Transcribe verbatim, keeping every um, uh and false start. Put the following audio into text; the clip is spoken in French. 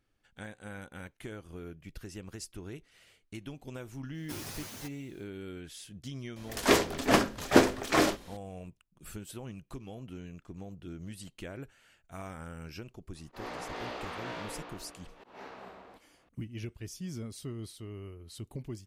un, un, un chœur euh, du treizième restauré, et donc on a voulu fêter euh, dignement euh, en faisant une commande, une commande musicale à un jeune compositeur qui s'appelle Karol Moszakowski. Oui, et je précise, ce, ce, ce compositeur